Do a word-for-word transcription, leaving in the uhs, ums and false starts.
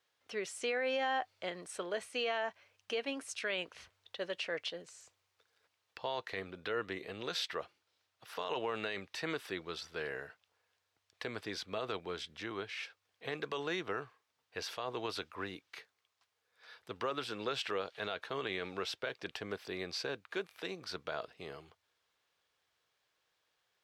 through Syria and Cilicia, giving strength to the churches. Paul came to Derbe and Lystra. A follower named Timothy was there. Timothy's mother was Jewish and a believer. His father was a Greek. The brothers in Lystra and Iconium respected Timothy and said good things about him.